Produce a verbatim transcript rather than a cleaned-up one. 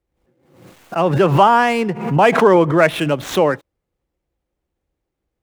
a divine microaggression of sorts.